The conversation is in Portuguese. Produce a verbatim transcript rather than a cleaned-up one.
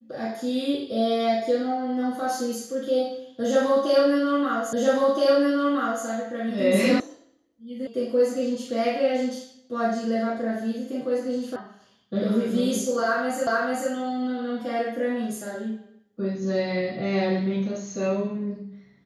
Aqui, eh, aqui eu não não faço isso, porque eu já voltei ao meu normal, eu já voltei ao meu normal, sabe, pra mim tem que ser É. vida, tem coisa que a gente pega e a gente pode levar pra vida e tem coisa que a gente fala: "Eu vivi Uhum. isso lá, mas lá, mas eu não não não quero pra mim", sabe. Pois é. É, alimentação